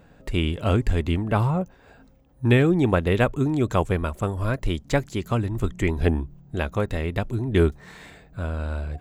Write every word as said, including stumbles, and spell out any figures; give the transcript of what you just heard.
thì ở thời điểm đó, nếu như mà để đáp ứng nhu cầu về mặt văn hóa thì chắc chỉ có lĩnh vực truyền hình là có thể đáp ứng được. À,